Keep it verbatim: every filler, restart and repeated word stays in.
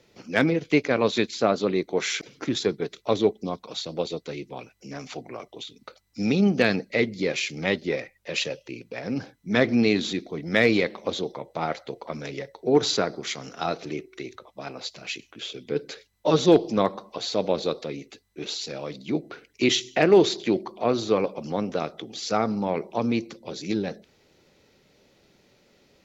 nem érték el az öt százalékos küszöböt, azoknak a szavazataival nem foglalkozunk. Minden egyes megye esetében megnézzük, hogy melyek azok a pártok, amelyek országosan átlépték a választási küszöböt, azoknak a szavazatait összeadjuk, és elosztjuk azzal a mandátum számmal, amit az illető